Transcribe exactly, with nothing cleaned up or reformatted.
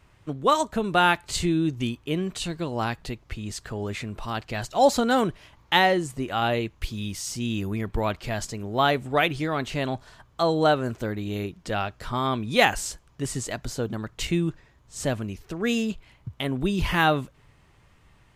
Welcome back to the Intergalactic Peace Coalition podcast, also known as the I P C. We are broadcasting live right here on channel eleven thirty-eight dot com. Yes, this is episode number two seventy-three, and we have